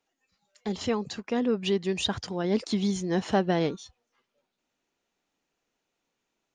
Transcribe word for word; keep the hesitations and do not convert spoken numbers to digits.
Elle fait en tout cas l'objet d'une charte royale qui vise neuf abbayes.